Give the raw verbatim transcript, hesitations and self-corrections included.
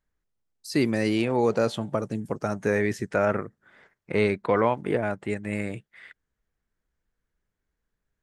Sí, Medellín y Bogotá son parte importante de visitar eh, Colombia. Tiene